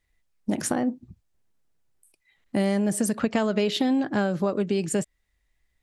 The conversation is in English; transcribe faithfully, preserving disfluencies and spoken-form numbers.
Next slide. And this is a quick elevation of what would be existing